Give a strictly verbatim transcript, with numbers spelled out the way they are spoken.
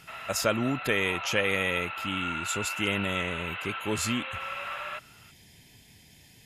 la salute, c'è chi sostiene che così